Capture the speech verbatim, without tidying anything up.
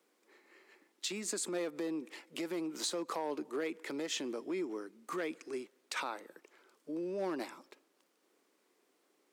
Jesus may have been giving the so-called Great Commission, but we were greatly tired, worn out.